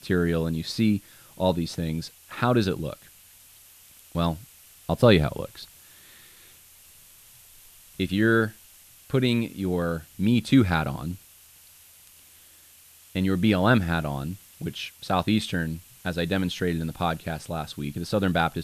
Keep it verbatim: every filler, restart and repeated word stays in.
material and you see all these things, how does it look? Well, I'll tell you how it looks. If you're putting your Me Too hat on and your B L M hat on, which Southeastern, as I demonstrated in the podcast last week, the Southern Baptist